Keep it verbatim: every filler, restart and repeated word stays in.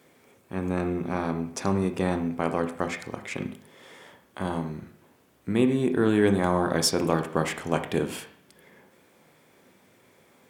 And then um, Tell Me Again by Large Brush Collection. Um, maybe earlier in the hour I said Large Brush Collective.